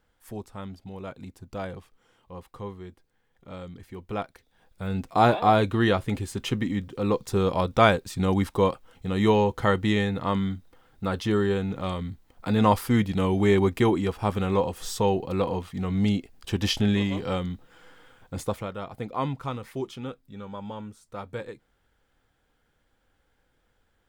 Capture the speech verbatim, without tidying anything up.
four times more likely to die of of COVID um, if you're black. And I, I agree. I think it's attributed a lot to our diets. You know, we've got, you know, you're Caribbean, I'm Nigerian, um, and in our food, you know, we're we're guilty of having a lot of salt, a lot of, you know, meat traditionally, uh-huh. um, and stuff like that. I think I'm kind of fortunate. You know, my mum's diabetic.